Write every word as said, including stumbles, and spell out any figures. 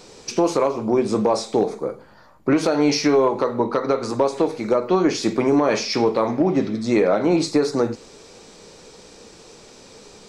что сразу будет забастовка. Плюс они еще, как бы, когда к забастовке готовишься и понимаешь, чего там будет, где, они, естественно,